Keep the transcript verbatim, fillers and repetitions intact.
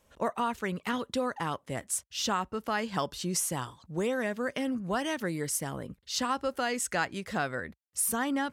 or offering outdoor outfits, Shopify helps you sell. Wherever and whatever you're selling, Shopify's got you covered. Sign up